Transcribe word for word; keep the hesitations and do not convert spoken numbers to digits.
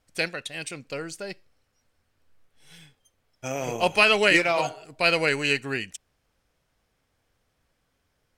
Temper Tantrum Thursday? Oh, oh by the way, you know, uh, by the way, we agreed.